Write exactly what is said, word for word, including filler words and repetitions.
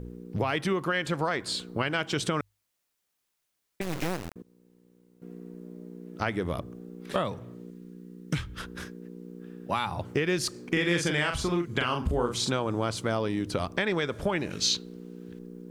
Why do a grant of rights? Why not just own it? I give up. Bro. Wow. It is it is an absolute downpour of snow in West Valley, Utah. Anyway, the point is,